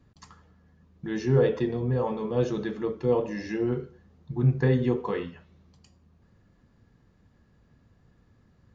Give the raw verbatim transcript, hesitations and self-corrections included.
Le jeu a été nommé en hommage au développeur du jeu Gunpei Yokoi.